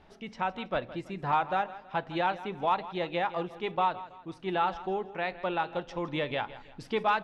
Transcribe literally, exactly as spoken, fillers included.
उसकी छाती पर किसी धारदार हथियार से वार किया गया और उसके बाद उसकी लाश को ट्रैक पर लाकर छोड़ दिया गया। उसके बाद